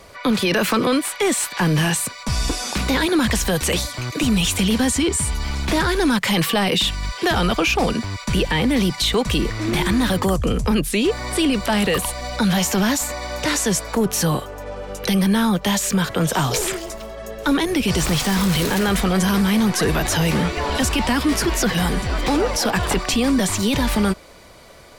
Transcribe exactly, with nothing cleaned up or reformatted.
Und jeder von uns ist anders. Der eine mag es würzig, die nächste lieber süß. Der eine mag kein Fleisch, der andere schon. Die eine liebt Schoki, der andere Gurken. Und sie? Sie liebt beides. Und weißt du was? Das ist gut so. Denn genau das macht uns aus. Am Ende geht es nicht darum, den anderen von unserer Meinung zu überzeugen. Es geht darum, zuzuhören und zu akzeptieren, dass jeder von uns